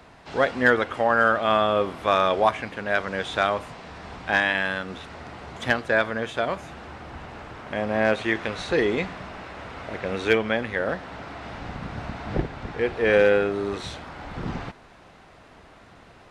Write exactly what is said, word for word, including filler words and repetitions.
right near the corner of uh, Washington Avenue South and tenth Avenue South. And as you can see, I can zoom in here, it is